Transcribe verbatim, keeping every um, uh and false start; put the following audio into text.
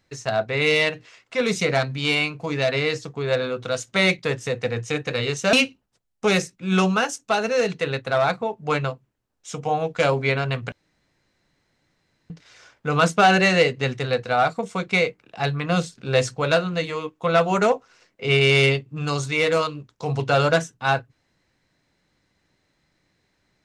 saber, que lo hicieran bien, cuidar esto, cuidar el otro aspecto, etcétera, etcétera. Y, y pues lo más padre del teletrabajo, bueno, supongo que hubieron empresas. Lo más padre de, del teletrabajo fue que al menos la escuela donde yo colaboro eh, nos dieron computadoras a